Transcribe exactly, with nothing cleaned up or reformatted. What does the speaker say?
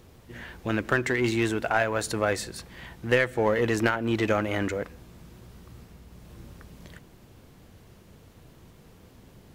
when the printer is used with iOS devices. Therefore, it is not needed on Android.